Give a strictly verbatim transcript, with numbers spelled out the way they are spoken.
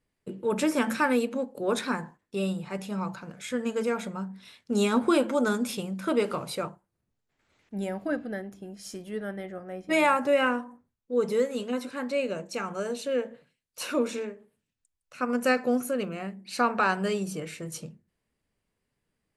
我之前看了一部国产电影，还挺好看的，是那个叫什么《年会不能停》，特别搞笑。年会不能停，喜剧的那种类型的。对呀，对呀，我觉得你应该去看这个，讲的是就是他们在公司里面上班的一些事情。